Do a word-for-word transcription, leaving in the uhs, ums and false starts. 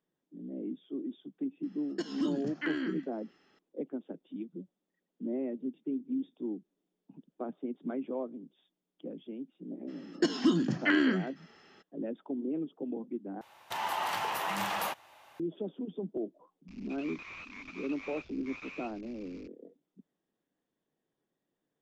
Né? Isso, isso tem sido uma oportunidade. É cansativo, né? A gente tem visto pacientes mais jovens que a gente, né? Aliás, com menos comorbidade. Isso assusta um pouco, mas eu não posso me refutar, né?